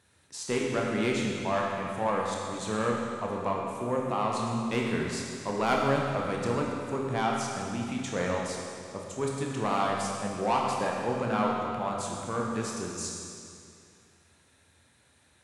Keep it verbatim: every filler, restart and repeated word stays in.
State Recreation Park and Forest Reserve of about four thousand acres, a labyrinth of idyllic footpaths and leafy trails, of twisted drives and walks that open out upon superb vistas.